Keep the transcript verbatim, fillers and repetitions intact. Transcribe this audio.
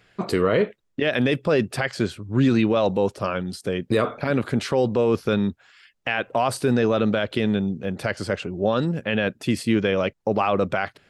to, right? Yeah, and they played Texas really well both times. They yep. kind of controlled both, and at Austin they let them back in, and, and Texas actually won. And at T C U they like allowed a back